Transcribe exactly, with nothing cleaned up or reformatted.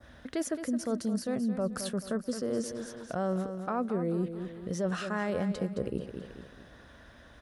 practice of consulting certain books for purposes of augury is of high antiquity.